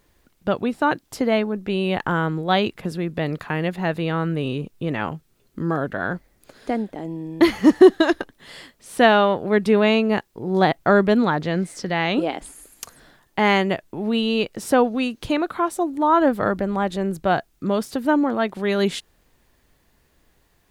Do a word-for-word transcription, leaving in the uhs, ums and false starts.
But we thought today would be um, light because we've been kind of heavy on the, you know, murder. Dun dun. So we're doing le- urban legends today. Yes. And we, so we came across a lot of urban legends, but most of them were like really sh-